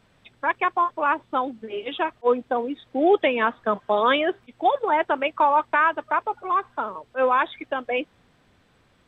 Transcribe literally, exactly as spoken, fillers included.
para que a população veja ou então escutem as campanhas e como é também colocada para a população. Eu acho que também